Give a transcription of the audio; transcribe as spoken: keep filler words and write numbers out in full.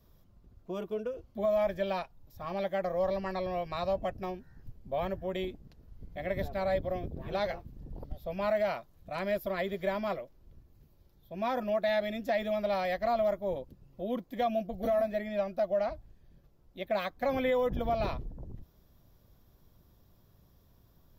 కోరుకుంటూ తూర్పుగోదావరి జిల్లా సామలకాడ రూరల్ మండలంలో మాధవపట్నం, భానుపూడి, వెంకటకృష్ణారాయపురం ఇలాగా సుమారుగా రామేశ్వరం ఐదు గ్రామాలు సుమారు నూట యాభై నుంచి ఐదు వందల ఎకరాల వరకు పూర్తిగా ముంపుకు గురవడం జరిగింది. ఇదంతా కూడా ఇక్కడ అక్రమ లేఅవుట్ల వల్ల